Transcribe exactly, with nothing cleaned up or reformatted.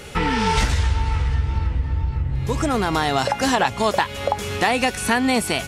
僕の名前は福原浩太、大学さんねん生。